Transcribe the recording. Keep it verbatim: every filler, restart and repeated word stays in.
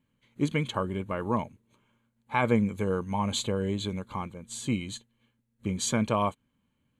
is being targeted by Rome, having their monasteries and their convents seized, being sent off